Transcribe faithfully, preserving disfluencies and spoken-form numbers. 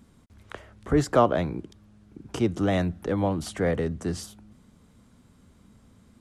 Prescott and Kydland demonstrated this.